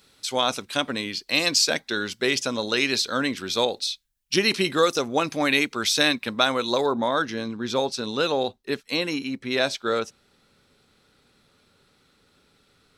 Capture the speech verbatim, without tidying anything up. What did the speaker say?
swath of companies and sectors based on the latest earnings results. G D P growth of one point eight percent combined with lower margin results in little, if any, E P S growth.